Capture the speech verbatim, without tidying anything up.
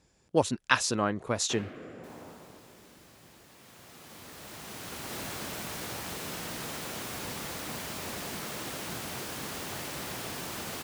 What an asinine question.